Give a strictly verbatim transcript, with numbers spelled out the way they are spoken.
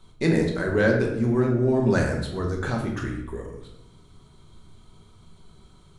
In it, I read that you were in warm lands where the coffee tree grows.